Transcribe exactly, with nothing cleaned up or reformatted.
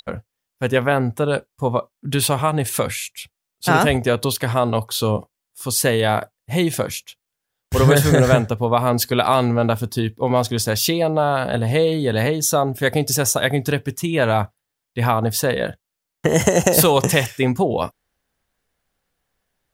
För att jag väntade på vad... Du sa han är först. Så ja. Då tänkte jag att då ska han också få säga hej först. Och då var jag tvungen att vänta på vad han skulle använda för typ... Om han skulle säga tjena eller hej eller hejsan. För jag kan inte, säga, jag kan inte repetera det Hanif säger. Så tätt in på.